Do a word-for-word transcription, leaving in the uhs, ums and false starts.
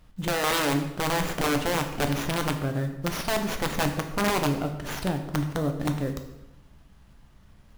Joanne, the last day Jack had his elder brother, was still discussing the quality of the step when Philip entered.